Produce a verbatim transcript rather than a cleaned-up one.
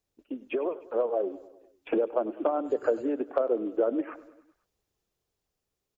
کې جواب راوړي چې د افغانستان د قضیې لپاره نظامي